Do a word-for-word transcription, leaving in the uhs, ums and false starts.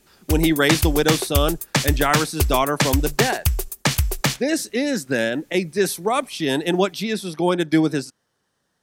when he raised the widow's son and Jairus' daughter from the dead. This is then a disruption in what Jesus was going to do with his